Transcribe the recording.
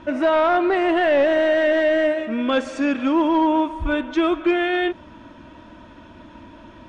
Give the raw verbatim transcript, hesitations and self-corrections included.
जाम है मसरूफ जुगन